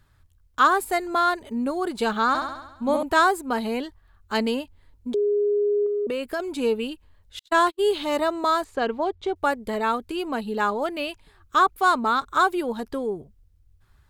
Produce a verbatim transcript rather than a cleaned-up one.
આ સન્માન નૂરજહાં, મુમતાઝ મહેલ અને બેગમ જેવી શાહી હેરમમાં સર્વોચ્ચ પદ ધરાવતી મહિલાઓને આપવામાં આવ્યું હતું.